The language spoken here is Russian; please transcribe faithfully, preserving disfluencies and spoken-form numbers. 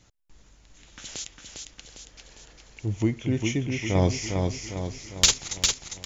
выключи джаз